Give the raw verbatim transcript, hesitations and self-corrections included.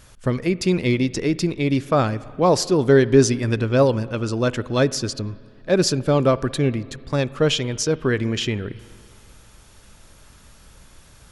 From eighteen eighty to eighteen eighty-five, while still very busy in the development of his electric light system, Edison found opportunity to plant crushing and separating machinery.